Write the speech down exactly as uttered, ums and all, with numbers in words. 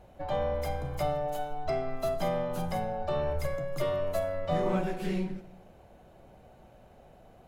You are the king.